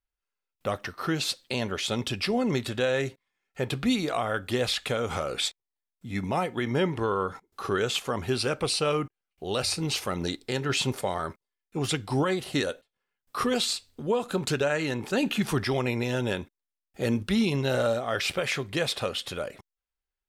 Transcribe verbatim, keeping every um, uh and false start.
Doctor Chris Anderson, to join me today and to be our guest co-host. You might remember Chris from his episode, Lessons from the Anderson Farm. It was a great hit. Chris, welcome today, and thank you for joining in and, and being uh, our special guest host today.